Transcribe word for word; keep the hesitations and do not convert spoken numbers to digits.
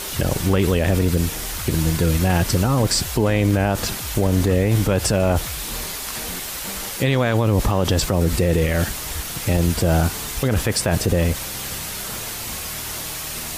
you know, lately I haven't even even been doing that, and I'll explain that one day. But uh, anyway, I want to apologize for all the dead air, and uh, we're going to fix that today.